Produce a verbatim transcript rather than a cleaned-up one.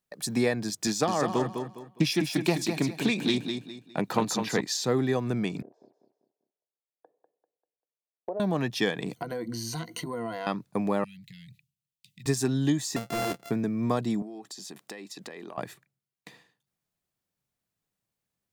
to the end as desirable, desirable, he should forget, forget it completely, completely and concentrate solely on the mean. When I'm on a journey, I know exactly where I am and where I'm going. It is a lucid break from the muddy waters of day-to-day life.